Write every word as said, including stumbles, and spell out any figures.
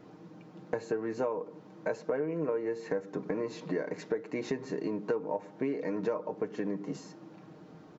As a result, aspiring lawyers have to manage their expectations in terms of pay and job opportunities.